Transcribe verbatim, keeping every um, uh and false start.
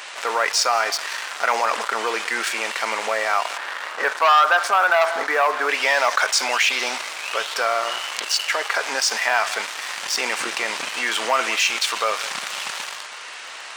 the right size. I don't want it looking really goofy and coming way out. If uh, that's not enough, maybe I'll do it again. I'll cut some more sheeting, but uh, let's try cutting this in half and seeing if we can use one of these sheets for both.